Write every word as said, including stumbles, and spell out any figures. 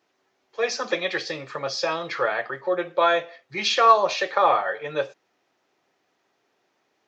Play something interesting from a soundtrack recorded by Vishal Shekhar in the